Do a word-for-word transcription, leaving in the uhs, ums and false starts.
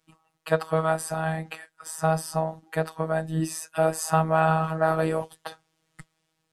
quatre-vingt-cinq, cinq cent quatre-vingt-dix à Saint-Mars-la-Réorthe